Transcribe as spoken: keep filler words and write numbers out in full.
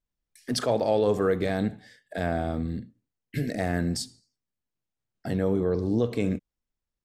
it's called All Over Again. Um, and I know we were looking